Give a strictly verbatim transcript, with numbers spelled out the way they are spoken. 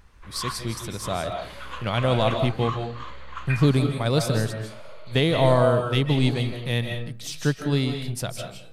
Six weeks to decide. You know, I know a lot of people, including my listeners, they are, they believe in, in strictly conception.